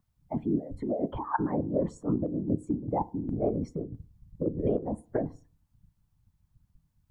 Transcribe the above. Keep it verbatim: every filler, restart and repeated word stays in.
If you were to wear a cap, my dear, somebody would see that very soon. With latest press.